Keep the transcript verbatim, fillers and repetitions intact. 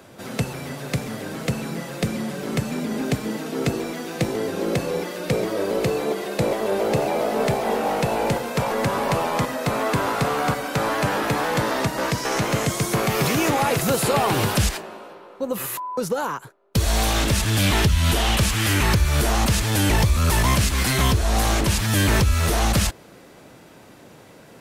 The song. What the f was that?